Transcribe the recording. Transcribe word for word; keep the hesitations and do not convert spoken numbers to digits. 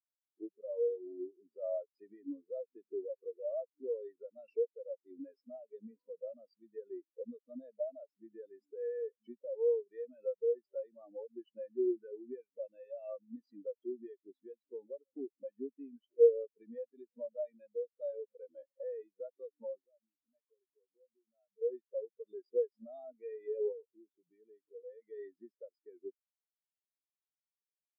Upravo za civilnu zaštitu, vatrogastvo i za naše operativne snage mi smo danas vidjeli, odnosno ne danas, vidjeli ste čitavo ovo vrijeme da doista imamo odlične ljude, uvježbane, ja mislim da su uvijek u svjetskom vrhu, međutim primijetili smo da i nedostaje opreme. E, i zato smo zadnjih nekoliko godina doista uprli sve snage i evo tu su bili kolege iz Istarske županije.